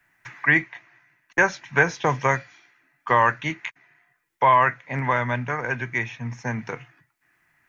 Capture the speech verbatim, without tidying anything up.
Creek, just west of the Carkeek Park Environmental Education Center.